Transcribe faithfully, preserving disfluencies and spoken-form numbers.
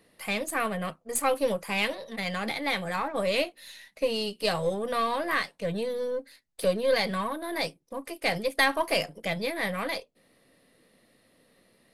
tháng sau mà nó sau khi một tháng này nó đã làm ở đó rồi ấy, thì, kiểu, nó lại, kiểu như, kiểu như là, nó nó lại có cái cảm giác tao có cảm cảm giác là nó lại